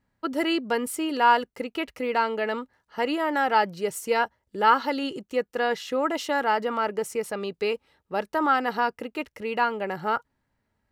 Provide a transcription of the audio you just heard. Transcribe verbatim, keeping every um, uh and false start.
चौधरी बन्सी Lal cricket क्रीडाङ्गणं हरियाणाराज्यस्य लाहली इत्यत्र षोडश राजमार्गस्य समीपे वर्तमानः क्रिकेट् क्रीडाङ्गणः।